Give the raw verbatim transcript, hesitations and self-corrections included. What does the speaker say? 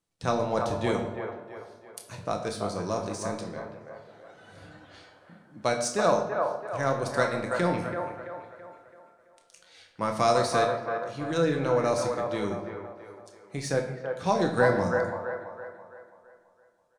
tell them what to do. I thought this was a lovely sentiment. But still, Harold was threatening to kill me. My father said he really didn't know what else he could do. He said, call your grandmother.